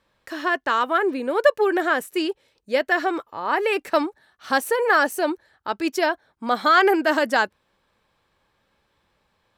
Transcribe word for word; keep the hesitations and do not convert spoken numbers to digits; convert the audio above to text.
कः तावान् विनोदपूर्णः अस्ति यत् अहम् आलेखं हसन् आसम्, अपि च महानन्दः जातः।